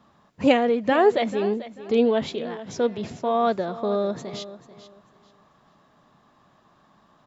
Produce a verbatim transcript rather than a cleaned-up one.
Yeah, they dance as in during worship lah. So before the whole session.